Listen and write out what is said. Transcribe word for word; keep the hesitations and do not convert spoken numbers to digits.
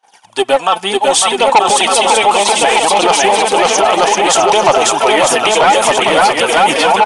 De Bernardini consiglia composizione con il meglio per la sua tema della sua esperienza di famiglia